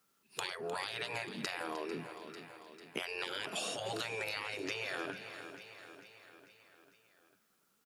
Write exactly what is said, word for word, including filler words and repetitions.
By writing it down, you're not holding the idea.